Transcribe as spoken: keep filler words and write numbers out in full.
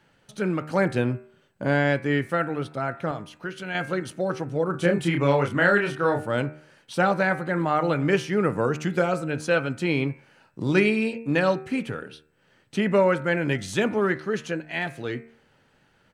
Justin McClinton at the Federalist dot com. Christian athlete and sports reporter Tim Tebow has married his girlfriend, South African model and Miss Universe two thousand seventeen, Lee Nell Peters. Tebow has been an exemplary Christian athlete